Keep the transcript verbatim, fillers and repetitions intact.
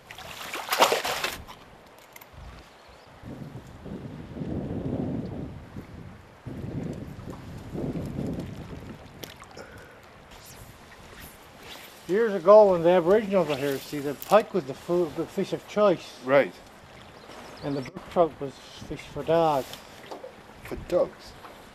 Years ago, when the Aboriginals were here, see, the pike was the food, the fish of choice. Right. And the brook trout was fish for dogs. For dogs?